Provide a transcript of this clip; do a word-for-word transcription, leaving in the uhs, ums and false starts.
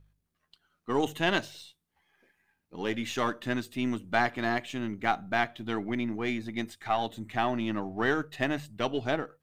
Girls tennis. The Lady Shark tennis team was back in action and got back to their winning ways against Colleton County in a rare tennis doubleheader.